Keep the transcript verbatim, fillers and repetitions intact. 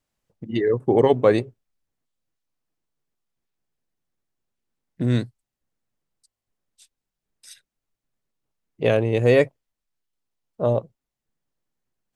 دي في اوروبا دي. امم. يعني هي. اه.